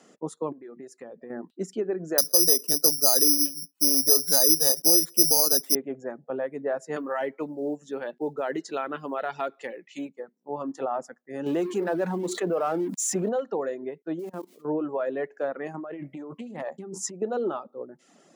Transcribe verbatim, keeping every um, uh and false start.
उसको हम ड्यूटीज कहते हैं। इसकी अगर एग्जांपल देखें तो गाड़ी की जो ड्राइव है वो इसकी बहुत अच्छी एक एग्जांपल है कि जैसे हम राइट टू मूव जो है वो गाड़ी चलाना हमारा हक है, ठीक है, वो हम चला सकते हैं, लेकिन अगर हम उसके दौरान सिग्नल तोड़ेंगे तो ये हम रूल वायलेट कर रहे हैं। हमारी ड्यूटी है कि हम सिग्नल ना तोड़ें।